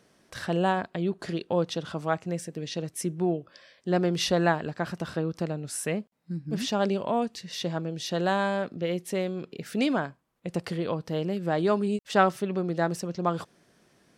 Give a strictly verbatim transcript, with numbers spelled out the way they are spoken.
התחלה היו קריאות של חברי הכנסת ושל הציבור לממשלה לקחת אחריות על הנושא. Mm-hmm. אפשר לראות שהממשלה בעצם הפנימה את הקריאות האלה, והיום היא, אפשר אפילו במידה מסוימת לומר,